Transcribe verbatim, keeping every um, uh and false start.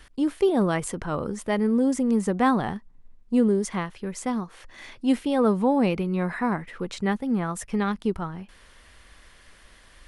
You feel, I suppose, that in losing Isabella, you lose half yourself. You feel a void in your heart which nothing else can occupy.